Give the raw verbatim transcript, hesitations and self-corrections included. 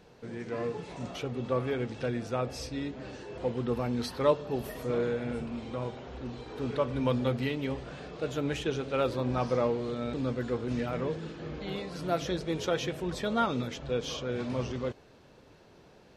Mówili o przebudowie, rewitalizacji, pobudowaniu stropów, no, gruntownym odnowieniu. Także myślę, że teraz on nabrał nowego wymiaru i znacznie zwiększyła się funkcjonalność też możliwości.